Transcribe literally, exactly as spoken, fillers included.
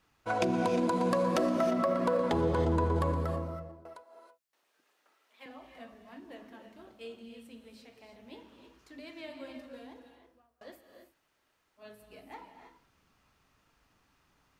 Hello everyone, welcome to A D S English Academy. Today we are going to learn vowels. Vowels together.